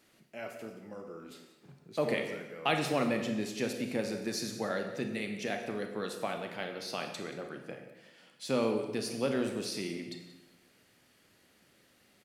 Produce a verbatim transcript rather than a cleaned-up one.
after the murders. Okay, I just want to mention this just because of this is where the name Jack the Ripper is finally kind of assigned to it and everything. So this letter is received.